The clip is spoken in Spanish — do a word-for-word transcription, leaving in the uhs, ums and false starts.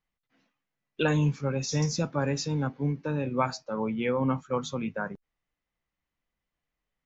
La inflorescencia aparece en la punta del vástago y lleva una flor solitaria.